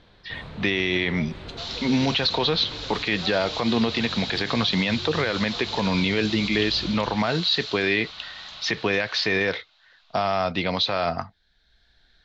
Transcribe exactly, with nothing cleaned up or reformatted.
de muchas cosas, porque ya cuando uno tiene como que ese conocimiento, realmente con un nivel de inglés normal se puede, se puede acceder a, digamos, a,